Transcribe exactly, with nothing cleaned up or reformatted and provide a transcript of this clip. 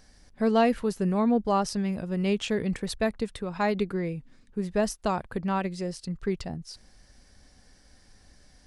Her life was the normal blossoming of a nature introspective to a high degree, whose best thought could not exist in pretense.